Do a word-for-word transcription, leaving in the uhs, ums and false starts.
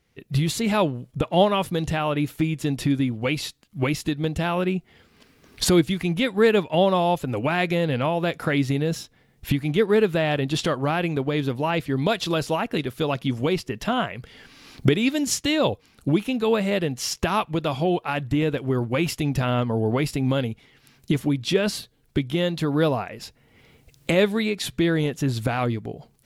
Do you see how the on-off mentality feeds into the waste wasted mentality? So if you can get rid of on-off and the wagon and all that craziness, if you can get rid of that and just start riding the waves of life, you're much less likely to feel like you've wasted time. But even still, we can go ahead and stop with the whole idea that we're wasting time or we're wasting money if we just begin to realize every experience is valuable.